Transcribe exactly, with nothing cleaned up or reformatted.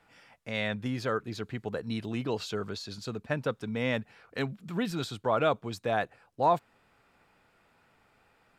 And these are these are people that need legal services. And so the pent-up demand, and the reason this was brought up was that law